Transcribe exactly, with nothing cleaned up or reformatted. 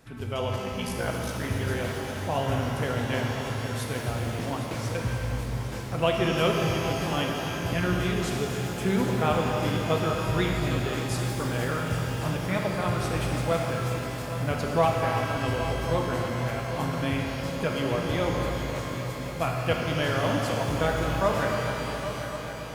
to develop the East Adams Street area following the tearing down of Interstate I eighty-one. I'd like you to note that you can find interviews with two out of the other three candidates for mayor on the Campbell Conversations webpage. And that's a drop-down on the local programming tab on the main W R B O page. But Deputy Mayor Owens, welcome back to the program.